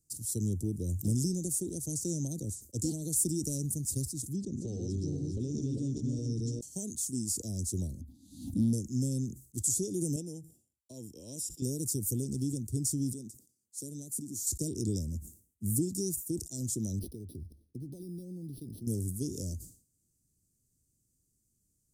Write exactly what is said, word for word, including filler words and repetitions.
som jeg burde være. Men lige nu, der føler jeg faktisk, det er meget godt. Og det er nok også fordi, der er en fantastisk weekend forude i år. Forlænget weekend med håndsvis af arrangementer. Men, men hvis du sidder og lytter med nu, og også glæder dig til at forlænge weekend, pinse weekend, så er det nok fordi, du skal et eller andet. Hvilket fedt arrangement skal du til? Jeg kan bare lige nævne nogle af de ting, som jeg ved er